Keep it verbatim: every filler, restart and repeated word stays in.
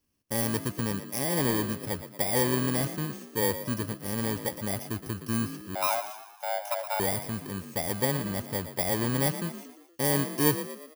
And if it's in an animal, we have bioluminescence. There are a few different animals that can actually produce reactions inside them, and that's called bioluminescence. And if